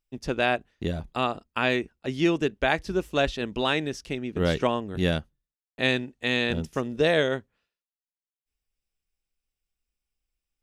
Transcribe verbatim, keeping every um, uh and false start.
into that, yeah, uh, I, I yielded back to the flesh, and blindness came even right. stronger. Yeah, and and That's... from there,